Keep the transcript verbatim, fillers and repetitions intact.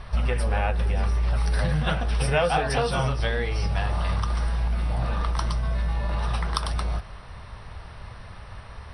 He gets mad again. So that was the original. That was a very mad game.